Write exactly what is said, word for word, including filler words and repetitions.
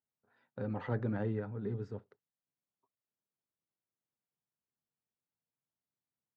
آآ مرحلة جامعية والّا إيه بالضبط؟